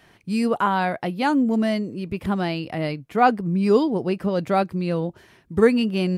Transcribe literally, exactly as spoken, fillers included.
You are a young woman, you become a, a drug mule, what we call a drug mule, bringing in